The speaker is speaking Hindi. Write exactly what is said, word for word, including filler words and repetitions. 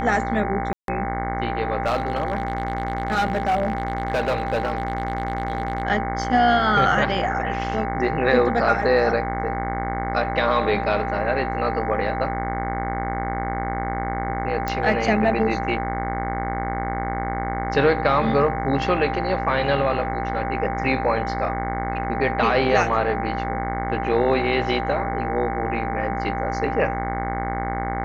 लास्ट में पूछूंगी। ठीक है, बता दूं ना मैं? हाँ बताओ। कदम कदम। अच्छा, अरे यार तो दिन में तो उठाते रखते। और क्या बेकार था यार, इतना तो बढ़िया था, इतनी अच्छी मैंने अच्छा मैं भी दी थी। चलो एक काम करो, पूछो, लेकिन ये फाइनल वाला पूछना, ठीक है? थ्री पॉइंट्स का, क्योंकि टाई है हमारे बीच में, तो जो ये जीता वो पूरी मैच जीता। सही है?